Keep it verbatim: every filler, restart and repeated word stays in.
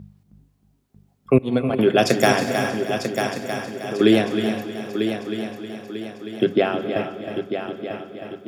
พรุ่งนี้มันวันหยุดราชการหยุดราชการรู้หรือยังหยุดยาวหยุดยาวหยุดยาว